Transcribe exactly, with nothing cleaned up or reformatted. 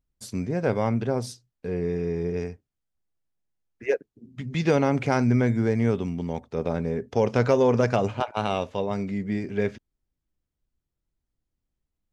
diye de ben biraz eee, bir bir dönem kendime güveniyordum bu noktada. Hani portakal orada kal falan gibi bir